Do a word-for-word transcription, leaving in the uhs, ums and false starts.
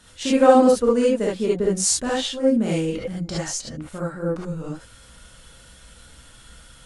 She could almost believe that he had been specially made and destined for her behoof.